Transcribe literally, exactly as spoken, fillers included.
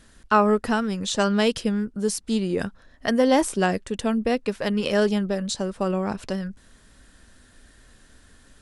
Our coming shall make him the speedier, and the less like to turn back if any alien band shall follow after him.